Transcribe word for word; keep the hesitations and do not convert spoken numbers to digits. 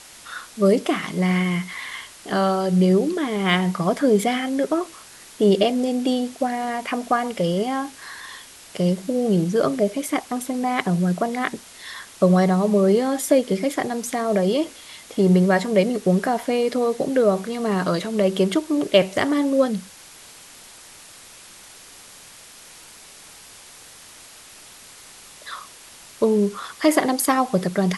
Với cả là, ờ, nếu mà có thời gian nữa thì em nên đi qua tham quan cái ờ, cái khu nghỉ dưỡng, cái khách sạn Angsana ở ngoài Quan Lạn. Ở ngoài đó mới ờ, xây cái khách sạn năm sao đấy ấy. Thì mình vào trong đấy mình uống cà phê thôi cũng được, nhưng mà ở trong đấy kiến trúc đẹp dã man luôn. Ừ, khách sạn năm sao của tập đoàn